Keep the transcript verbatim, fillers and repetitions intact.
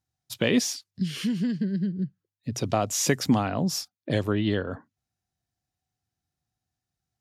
space. It's about six miles every year.